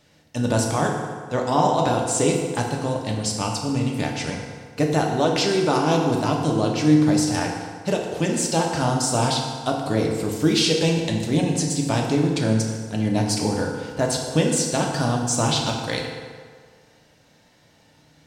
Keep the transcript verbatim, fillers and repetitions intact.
And the best part? They're all about safe, ethical, and responsible manufacturing. Get that luxury vibe without the luxury price tag. Hit up quince.com slash upgrade for free shipping and three sixty-five day returns on your next order. That's quince.com slash upgrade.